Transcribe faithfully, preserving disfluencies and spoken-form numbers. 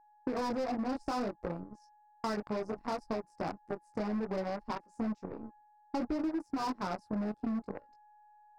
The older and more solid things, articles of household stuff that stand the wear of half a century, had been in the small house when they came to it.